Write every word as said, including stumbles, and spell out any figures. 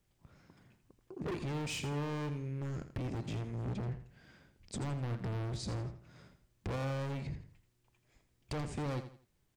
But you should not be the gym leader. It's one more door, so bye. Don't feel like